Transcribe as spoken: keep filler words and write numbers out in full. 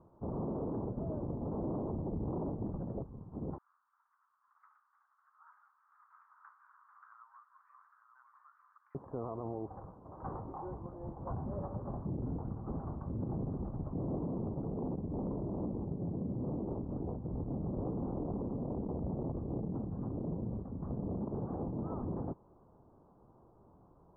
It's an animal.